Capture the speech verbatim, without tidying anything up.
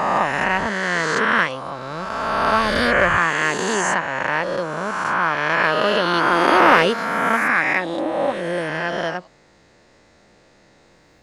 ประธานาธิบดีสหรัฐก็ยังมีความเคลื่อนไหว